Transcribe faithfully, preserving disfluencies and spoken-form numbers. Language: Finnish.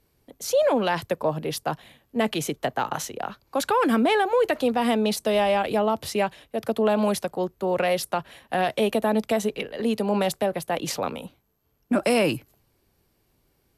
sinun lähtökohdista näkisit tätä asiaa? Koska onhan meillä muitakin vähemmistöjä ja, ja lapsia, jotka tulee muista kulttuureista, eikä tämä nyt käsi, liity mun mielestä pelkästään islamiin. No ei.